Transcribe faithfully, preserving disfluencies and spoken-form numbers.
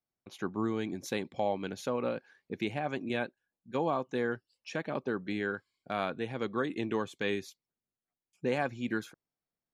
Monster Brewing in Saint Paul, Minnesota. If you haven't yet, go out there, check out their beer. Uh, they have a great indoor space. They have heaters for